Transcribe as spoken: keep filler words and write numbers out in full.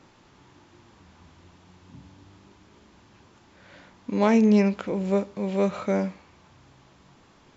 майнинг в вх